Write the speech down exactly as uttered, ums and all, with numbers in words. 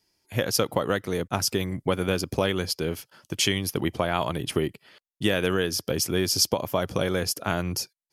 hit us up quite regularly asking whether there's a playlist of the tunes that we play out on each week. Yeah, there is, basically. It's a Spotify playlist, and